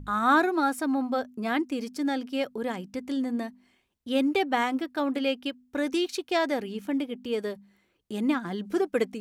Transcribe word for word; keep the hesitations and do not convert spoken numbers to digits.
ആറ് മാസം മുമ്പ് ഞാൻ തിരിച്ചു നൽകിയ ഒരു ഐറ്റത്തിൽ നിന്ന് എൻറെ ബാങ്ക് അക്കൗണ്ടിലേക്ക് പ്രതീക്ഷിക്കാതെ റീഫണ്ട് കിട്ടിയത് എന്നെ അത്ഭുതപ്പെടുത്തി.